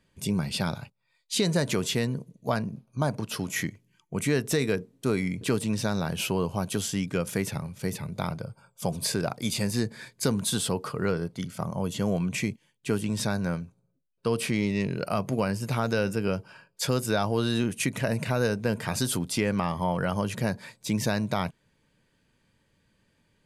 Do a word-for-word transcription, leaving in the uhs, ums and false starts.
已经买下来，现在九千万卖不出去，我觉得这个对于旧金山来说的话，就是一个非常非常大的讽刺啊！以前是这么炙手可热的地方哦，以前我们去旧金山呢，都去呃，不管是他的这个车子啊，或者是去看他的那个卡斯楚街嘛，然后去看金山大